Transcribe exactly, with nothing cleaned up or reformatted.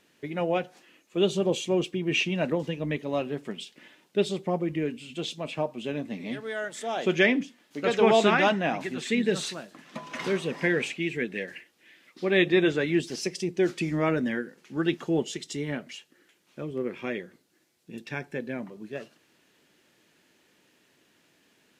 But you know what? For this little slow speed machine, I don't think it'll make a lot of difference. This will probably do just as much help as anything. Here eh? we are inside. So James, we got the welding done now. You see this? There's a pair of skis right there. What I did is I used the sixty thirteen rod in there, really cold, sixty amps. That was a little bit higher. We tacked that down, but we got